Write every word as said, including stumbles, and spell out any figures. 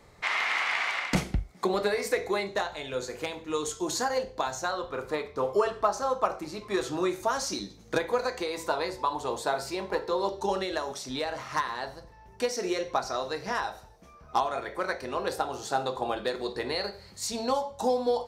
Como te diste cuenta en los ejemplos, usar el pasado perfecto o el pasado participio es muy fácil. Recuerda que esta vez vamos a usar siempre todo con el auxiliar had, que sería el pasado de have. Ahora recuerda que no lo estamos usando como el verbo tener, sino como